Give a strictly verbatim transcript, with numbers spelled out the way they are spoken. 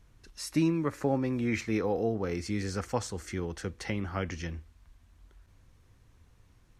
Steam reforming usually or always uses a fossil fuel to obtain hydrogen.